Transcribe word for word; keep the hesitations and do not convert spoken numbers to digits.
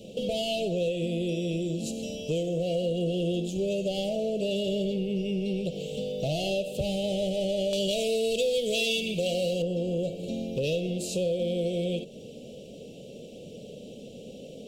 byways, the roads without end. I followed a rainbow in search